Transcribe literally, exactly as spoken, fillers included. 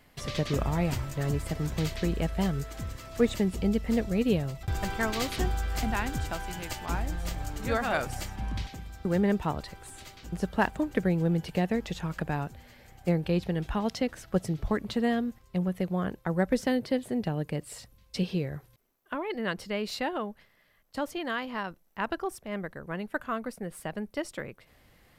W R I R ninety-seven point three F M, Richmond's independent radio. I'm Carol Wilson. And I'm Chelsea Higgs-Wise, your, your host. host. Women in Politics. It's a platform to bring women together to talk about their engagement in politics, what's important to them, and what they want our representatives and delegates to hear. All right, and on today's show, Chelsea and I have Abigail Spanberger running for Congress in the seventh District.